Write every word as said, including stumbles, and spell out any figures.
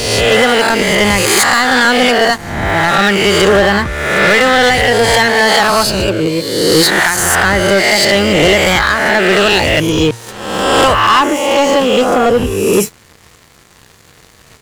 video